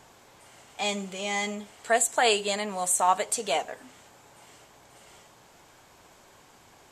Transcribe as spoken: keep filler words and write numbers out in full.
and then press play again and we'll solve it together.